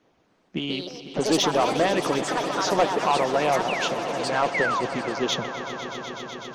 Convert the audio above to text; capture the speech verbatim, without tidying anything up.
be positioned automatically, select the auto layout option, and now things will be positioned.